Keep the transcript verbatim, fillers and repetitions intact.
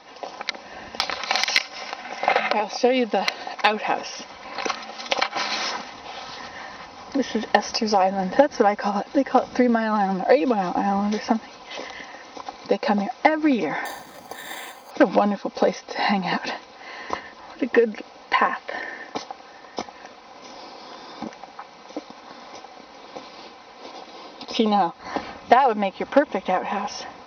I'll show you the outhouse. This is Esther's Island. That's what I call it. They call it Three Mile Island or Eight Mile Island or something. They come here every year. What a wonderful place to hang out. What a good path. See now, that would make your perfect outhouse.